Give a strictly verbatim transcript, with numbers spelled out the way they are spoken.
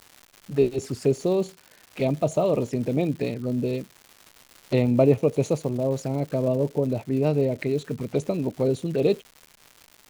de sucesos que han pasado recientemente, donde en varias protestas soldados han acabado con las vidas de aquellos que protestan, lo cual es un derecho.